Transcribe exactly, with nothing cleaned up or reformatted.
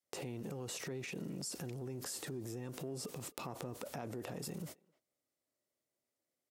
contain illustrations and links to examples of pop-up advertising.